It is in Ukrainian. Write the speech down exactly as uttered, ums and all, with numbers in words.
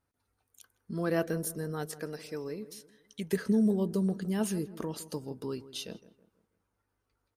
Морятин зненацька нахиливсь і дихнув молодому князеві просто в обличчя: